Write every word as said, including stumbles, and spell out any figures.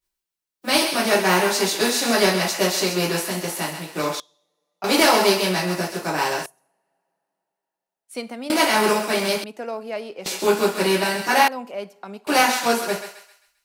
Melyik magyar város és ősi magyar mesterség védőszentje Szent Miklós? A videó végén megmutatjuk a választ. Szinte minden európai nép mitológiai és kultúrkörében találunk egy a Mikuláshoz vagy